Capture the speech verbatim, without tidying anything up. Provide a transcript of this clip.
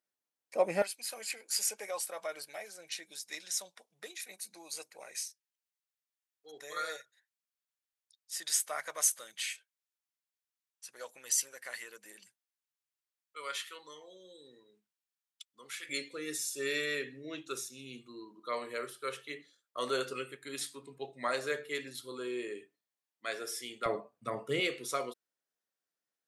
Calvin Harris, principalmente se você pegar os trabalhos mais antigos dele, são bem diferentes dos atuais. Oh, Até é. se destaca bastante. Se pegar o comecinho da carreira dele. Eu acho que eu não não cheguei a conhecer muito assim do, do Calvin Harris, porque eu acho que a onda eletrônica que eu escuto um pouco mais é aqueles rolê mais assim, dá um, dá um tempo, sabe?